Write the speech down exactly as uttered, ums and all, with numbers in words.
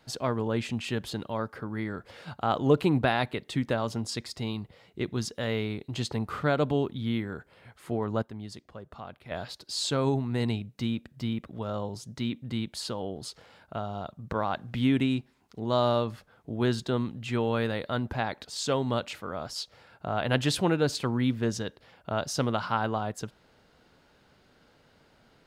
our relationships and our career. Uh, looking back at two thousand sixteen, it was a just incredible year for Let the Music Play podcast. So many deep, deep wells, deep, deep souls uh, brought beauty, love, wisdom, joy. They unpacked so much for us. Uh, and I just wanted us to revisit uh, some of the highlights of